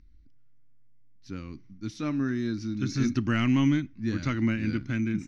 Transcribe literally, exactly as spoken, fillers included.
So the summary is... In, this is in, the Brown moment? Yeah. We're talking about yeah. independent